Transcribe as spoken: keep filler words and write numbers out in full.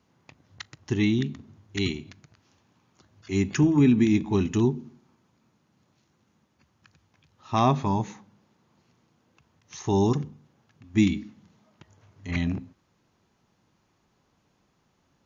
three a. a two will be equal to half of four b, and